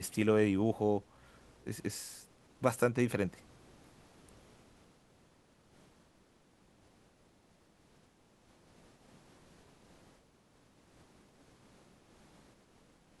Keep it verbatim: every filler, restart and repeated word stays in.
estilo de dibujo, es, es bastante diferente.